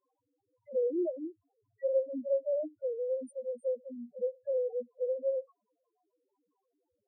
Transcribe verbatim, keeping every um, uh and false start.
creían que los empleados podían conocer con Cristo y descubrir